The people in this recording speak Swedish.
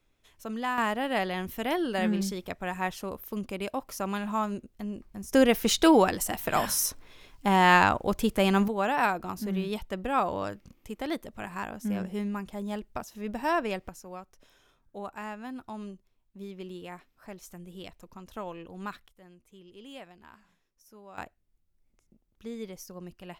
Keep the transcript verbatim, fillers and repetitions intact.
som lärare eller en förälder mm. vill kika på det här, så funkar det också. Man vill ha en, en, en större förståelse för oss eh, och titta genom våra ögon, så mm. är det jättebra att titta lite på det här och se mm. hur man kan hjälpas. För vi behöver hjälpas åt, och även om vi vill ge självständighet och kontroll och makten till eleverna, så blir det så mycket lättare